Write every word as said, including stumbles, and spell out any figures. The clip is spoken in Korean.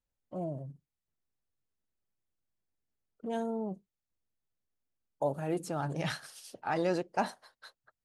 어, 그냥, 어, 관리증 아니야. 알려줄까?